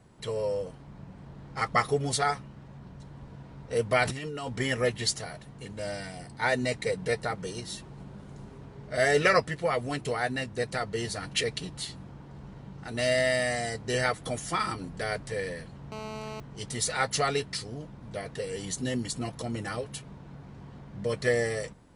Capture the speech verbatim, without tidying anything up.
to Akpaku Musa about him not being registered in the I N E C database. Uh, a lot of people have went to I N E C database and check it, and uh, they have confirmed that uh, it is actually true that uh, his name is not coming out. But uh,